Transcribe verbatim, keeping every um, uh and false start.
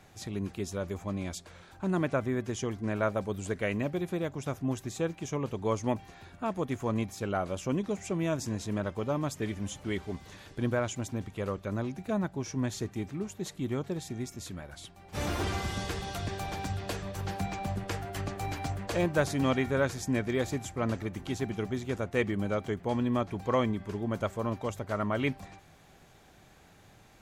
της ελληνικής ραδιοφωνίας. Αναμεταδίδεται σε όλη την Ελλάδα από τους δεκαεννέα περιφερειακούς σταθμούς της ΕΡΤ και σε όλο τον κόσμο από τη Φωνή της Ελλάδας. Ο Νίκος Ψωμιάδης είναι σήμερα κοντά μας στη ρύθμιση του ήχου. Πριν περάσουμε στην επικαιρότητα αναλυτικά, να ακούσουμε σε τίτλους τις κυριότερες ειδήσεις της ημέρας. Ένταση νωρίτερα στη συνεδρίαση της Προανακριτικής Επιτροπής για τα Τέμπη μετά το υπόμνημα του πρώην Υπουργού Μεταφορών Κώστα Καραμαλή